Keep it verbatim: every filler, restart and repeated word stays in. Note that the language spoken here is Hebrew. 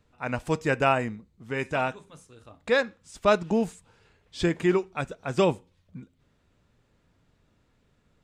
הענפות ידיים, ואת ה... שפת גוף מסריחה. כן, שפת גוף שכאילו, עזוב,